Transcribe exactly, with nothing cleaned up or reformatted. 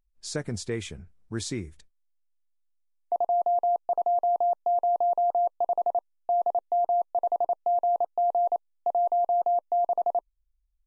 Second station, received.